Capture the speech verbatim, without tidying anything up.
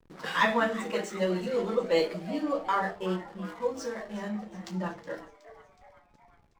I wanted to get to know you a little bit. You are a composer and a conductor.